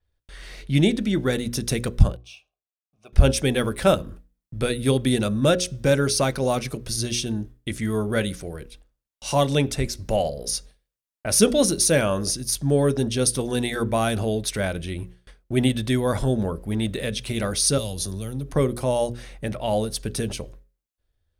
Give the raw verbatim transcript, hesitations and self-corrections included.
You need to be ready to take a punch. The punch may never come, but you'll be in a much better psychological position if you are ready for it. Hodling takes balls. As simple as it sounds, it's more than just a linear buy and hold strategy. We need to do our homework. We need to educate ourselves and learn the protocol and all its potential.